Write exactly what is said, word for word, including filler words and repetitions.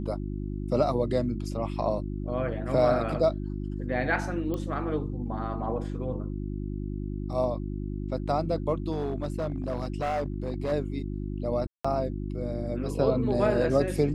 ده، فلا هو جامد بصراحة. اه اه يعني هو فكده. يعني احسن موسم عمله مع مع برشلونة. اه فانت عندك برضو مثلا لو هتلاعب جافي، لو هتلاعب آه، مثلا اولمو بقى آه، الواد الاساسي. فيرمين